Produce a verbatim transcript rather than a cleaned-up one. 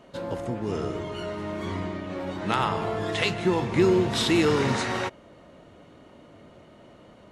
of the world. Now, take your guild seals